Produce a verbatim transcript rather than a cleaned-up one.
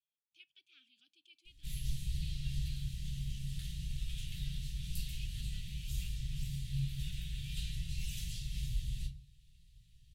طبق تحقیقاتی که توی دانشگاه